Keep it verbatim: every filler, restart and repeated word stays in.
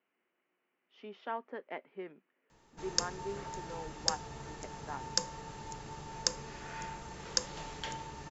She shouted at him, demanding to know what he had done.